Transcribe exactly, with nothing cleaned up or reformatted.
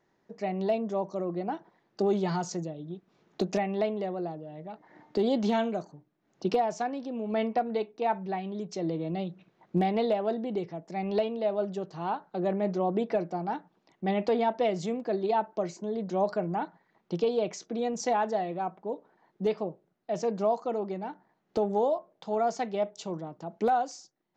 Trend line draw करोगे ना तो वो यहाँ से जाएगी, तो ट्रेंड लाइन लेवल आ जाएगा। तो ये ध्यान रखो, ठीक है। ऐसा नहीं कि मोमेंटम देख के आप ब्लाइंडली चले गए, नहीं, मैंने लेवल भी देखा, ट्रेंड लाइन लेवल जो था अगर मैं ड्रॉ भी करता ना, मैंने तो यहाँ पे एज्यूम कर लिया, आप पर्सनली ड्रॉ करना, ठीक है। ये एक्सपीरियंस से आ जाएगा आपको। देखो ऐसे ड्रॉ करोगे ना तो वो थोड़ा सा गैप छोड़ रहा था, प्लस